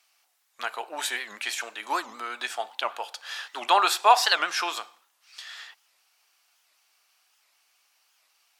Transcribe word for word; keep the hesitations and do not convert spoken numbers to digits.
D'accord. Ou c'est une question d'ego, ils me défendent, qu'importe. Donc dans le sport, c'est la même chose.